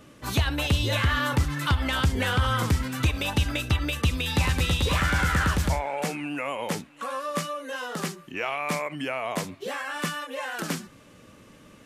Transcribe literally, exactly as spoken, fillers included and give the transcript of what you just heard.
Yummy yum, um nom nom. Gimme, gimme, gimme, gimme yummy yum. Um nom. Oh nom. Yum yum. Yum yum.